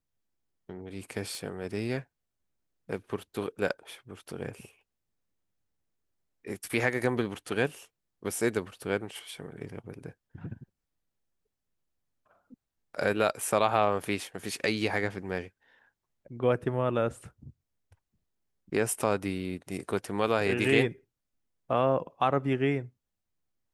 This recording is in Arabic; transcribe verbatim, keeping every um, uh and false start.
أمريكا الشمالية. البرتغال، لا مش البرتغال. في حاجة جنب البرتغال. بس ايه ده، البرتغال مش في الشمالية، الهبل ده. أه لا الصراحة مفيش مفيش أي حاجة في دماغي. جواتيمالا يا اسطى. يا اسطى دي دي جواتيمالا، هي دي غين. غين. اه عربي غين.